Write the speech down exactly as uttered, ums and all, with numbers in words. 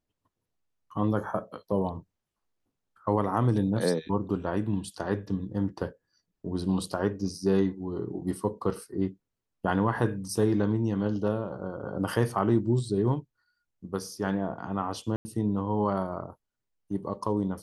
عندك حق طبعا. هو العامل النفسي آه، برضو، اللعيب مستعد من امتى ومستعد ازاي و- وبيفكر في ايه؟ يعني واحد زي لامين يامال ده، آه، انا خايف عليه يبوظ زيهم، بس يعني انا عشمان فيه ان هو يبقى قوي نفسيا.